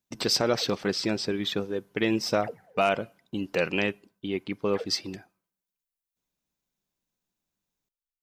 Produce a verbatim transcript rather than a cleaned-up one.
En dicha sala se ofrecían servicios de prensa, bar, internet y equipo de oficina.